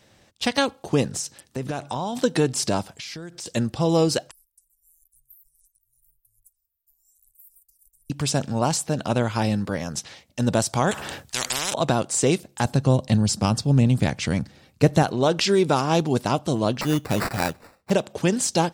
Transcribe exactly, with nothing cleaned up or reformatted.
Check out Quince. They've got all the good stuff, shirts and polos, eighty percent less than other high-end brands. And the best part? They're all about safe, ethical, and responsible manufacturing. Get that luxury vibe without the luxury price tag. Hit up quince dot